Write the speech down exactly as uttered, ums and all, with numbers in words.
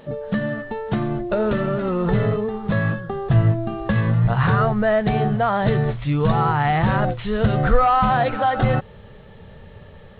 Oh, how many nights do I have to cry? 'Cause I did